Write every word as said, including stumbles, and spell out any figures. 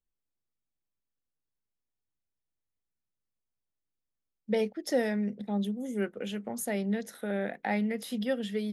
Bah, écoute, hem, enfin, du coup, je je pense à une autre, heu, à une autre figure. Je vais